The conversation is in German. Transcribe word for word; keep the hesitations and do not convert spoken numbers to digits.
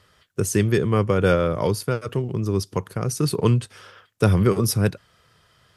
Das sehen wir immer bei der Auswertung unseres Podcastes und da haben wir uns halt